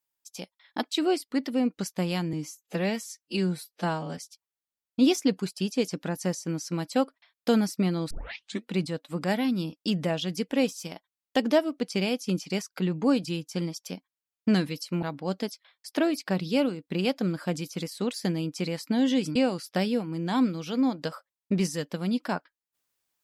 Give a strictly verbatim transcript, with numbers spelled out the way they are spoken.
отчего испытываем постоянный стресс и усталость. Если пустить эти процессы на самотек, то на смену усталости придет выгорание и даже депрессия. Тогда вы потеряете интерес к любой деятельности. Но ведь работать, строить карьеру и при этом находить ресурсы на интересную жизнь. Мы устаем, и нам нужен отдых. Без этого никак.